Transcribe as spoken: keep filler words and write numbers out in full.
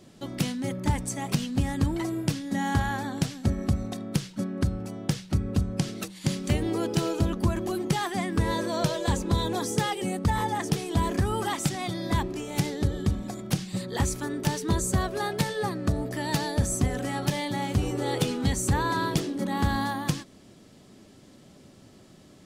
Que me tacha y me anula. Tengo todo el cuerpo encadenado, las manos agrietadas, mil arrugas en la piel. Las fantasmas hablan en la nuca, se reabre la herida y me sangra.